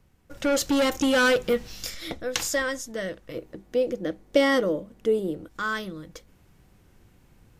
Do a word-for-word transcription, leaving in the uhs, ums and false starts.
Towards P F D I, it says the big the Battle Dream Island.